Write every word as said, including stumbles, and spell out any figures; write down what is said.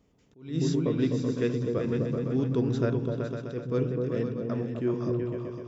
Police Public Broadcasting Department, Bu Tong San, Temple, and Ang Mo Kio Hub.